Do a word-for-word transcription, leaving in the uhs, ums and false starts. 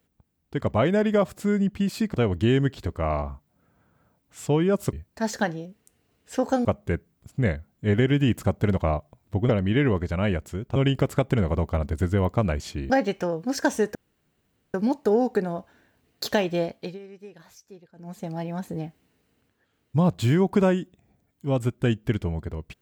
というかバイナリが普通に ピーシー 例えばゲーム機とかそういうやつ確かにそう考えてね エルエルディー 使ってるのか僕なら見れるわけじゃないやつタノリンカ使ってるのかどうかなんて全然わかんないし考えてるともしかするともっと多くの機械で エルエルディー が走っている可能性もありますね。まあじゅうおくだいは絶対いってると思うけど